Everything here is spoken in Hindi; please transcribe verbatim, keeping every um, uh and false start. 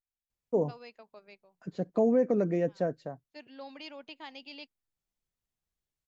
तो कौवे को, कौवे को। अच्छा, कौवे को लग गई, अच्छा हाँ। अच्छा। फिर लोमड़ी रोटी खाने के लिए